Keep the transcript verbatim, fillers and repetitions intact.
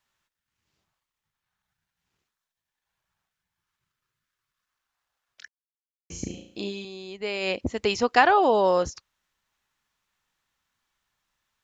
Sí. ¿Y de, se te hizo caro o s-